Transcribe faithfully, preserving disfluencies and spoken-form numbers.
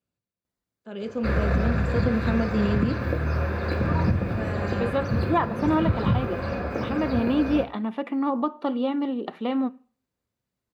طريقتهم بتاعة زمان خاصةً محمد هنيدي. بالضبط، ف لأ بس أنا هاقول لك على حاجة، محمد هنيدي أنا فاكرة إن هو بطّل يعمل أفلام و